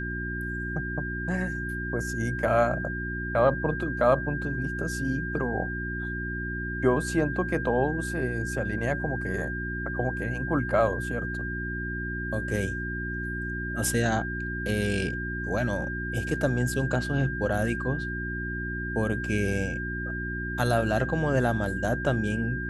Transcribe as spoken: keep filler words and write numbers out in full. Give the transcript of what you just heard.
Pues sí, cada, cada punto, cada punto de vista sí, pero yo siento que todo se, se alinea como que, a como que es inculcado, ¿cierto? Ok, o sea, eh, bueno, es que también son casos esporádicos porque al hablar como de la maldad también